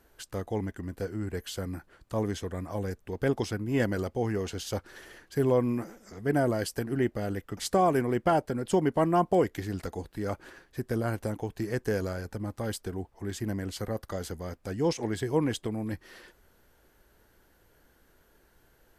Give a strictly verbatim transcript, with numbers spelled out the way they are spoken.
tuhatyhdeksänsataakolmekymmentäyhdeksän talvisodan alettua Pelkosen niemellä pohjoisessa. Silloin venäläisten ylipäällikkö Stalin oli päättänyt, että Suomi pannaan poikki siltä kohti ja sitten lähdetään kohti etelää. Ja tämä taistelu oli siinä mielessä ratkaiseva, että jos olisi onnistunut, niin